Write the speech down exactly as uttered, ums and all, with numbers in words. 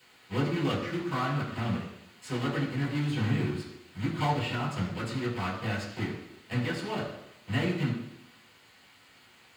Whether you love true crime or comedy, celebrity interviews or news, you call the shots on What's in Your Podcast too. And guess what? Now you can